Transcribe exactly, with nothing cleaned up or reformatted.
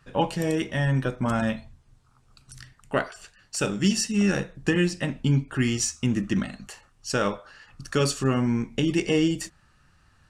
Okay, and got my graph. So we see that there is an increase in the demand. So it goes from eighty-eight